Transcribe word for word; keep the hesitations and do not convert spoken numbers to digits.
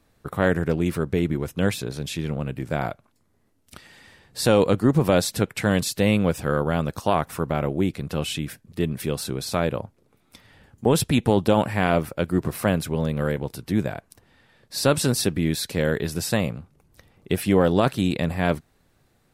required her to leave her baby with nurses, and she didn't want to do that. So a group of us took turns staying with her around the clock for about a week until she f- didn't feel suicidal. Most people don't have a group of friends willing or able to do that. Substance abuse care is the same. If you are lucky and have